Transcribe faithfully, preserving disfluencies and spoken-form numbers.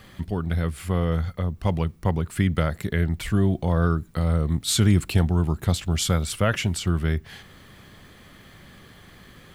Important to have uh, uh, public public feedback, and through our um, City of Campbell River Customer Satisfaction Survey,